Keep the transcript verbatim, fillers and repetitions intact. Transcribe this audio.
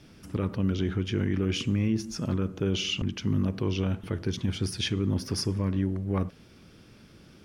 stratą, jeżeli chodzi o ilość miejsc, ale też liczymy na to, że faktycznie wszyscy się będą stosowali ład.